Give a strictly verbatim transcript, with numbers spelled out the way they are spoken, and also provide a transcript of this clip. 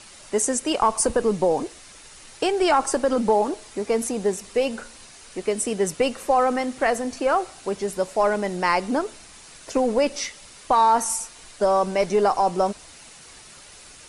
This is the occipital bone. In the occipital bone, you can see this big, you can see this big foramen present here, which is the foramen magnum, through which pass the medulla oblongata.